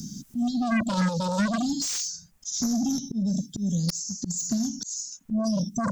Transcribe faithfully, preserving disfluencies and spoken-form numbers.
Una ventana de l'obres sobre obertures d'escacs, molt